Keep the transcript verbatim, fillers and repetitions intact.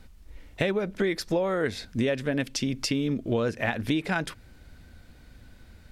Hey, Web three Explorers. The Edge of N F T team was at VeeCon